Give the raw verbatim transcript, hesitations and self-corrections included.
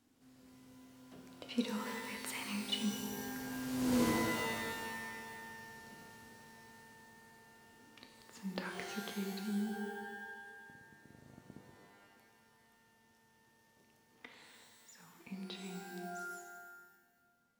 Feel its energy. It's intoxicating. So in chains,